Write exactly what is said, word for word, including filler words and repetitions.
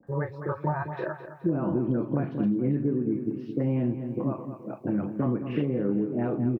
risk or fracture. Well, there's no question. The inability to stand, you know, from a chair without using